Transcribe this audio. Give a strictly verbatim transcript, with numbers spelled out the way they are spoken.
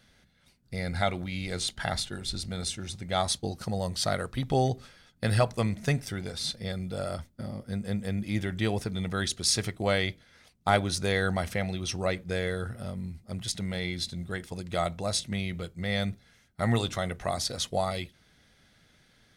And how do we as pastors, as ministers of the gospel, come alongside our people and help them think through this and, uh, uh, and, and, and either deal with it in a very specific way. I was there. My family was right there. Um, I'm just amazed and grateful that God blessed me. But, man, I'm really trying to process why